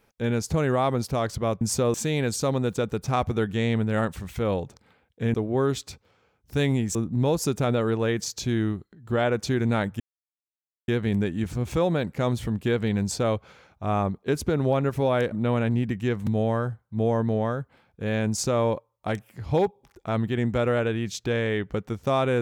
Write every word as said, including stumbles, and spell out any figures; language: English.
And as Tony Robbins talks about, and so seen as someone that's at the top of their game and they aren't fulfilled. And the worst thing, he's most of the time that relates to gratitude and not giving, that you fulfillment comes from giving. And so um, it's been wonderful. I knowing I need to give more, more, more. And so I hope I'm getting better at it each day. But the thought is,